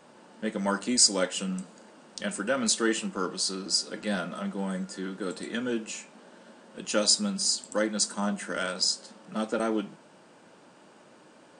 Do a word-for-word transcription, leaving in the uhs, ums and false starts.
make a marquee selection, and for demonstration purposes, again, I'm going to go to Image, Adjustments, Brightness, Contrast. Not that I would